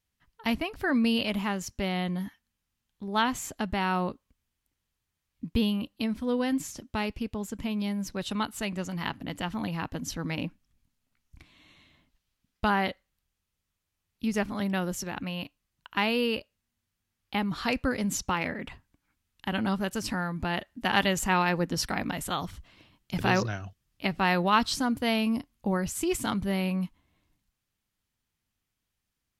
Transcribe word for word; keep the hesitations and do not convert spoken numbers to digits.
I think for me, it has been less about being influenced by people's opinions, which I'm not saying doesn't happen. It definitely happens for me. But you definitely know this about me. I am hyper inspired. I don't know if that's a term, but that is how I would describe myself. If I now. if I watch something or see something